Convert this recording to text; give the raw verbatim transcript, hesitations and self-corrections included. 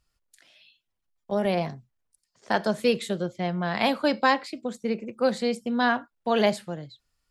Ωραία. Θα το θίξω το θέμα. Έχω υπάρξει υποστηρικτικό σύστημα πολλές φορές.